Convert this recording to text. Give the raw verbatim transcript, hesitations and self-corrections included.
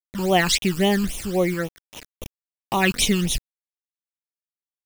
We'll ask you then for your iTunes